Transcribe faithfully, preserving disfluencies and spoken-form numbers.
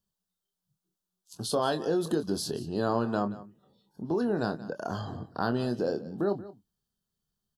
So I, it was good to see, you know, and um, believe it or not, uh, I mean, the real